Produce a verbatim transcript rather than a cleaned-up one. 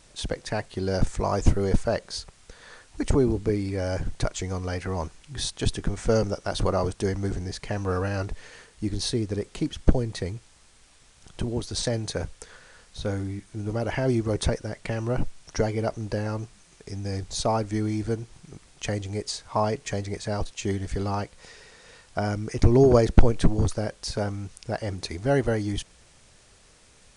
spectacular fly-through effects, which we will be uh, touching on later on. Just to confirm that that's what I was doing, moving this camera around, you can see that it keeps pointing towards the center, so no matter how you rotate that camera, drag it up and down in the side view, even changing its height, changing its altitude if you like, um, it'll always point towards that um, that empty. Very very useful.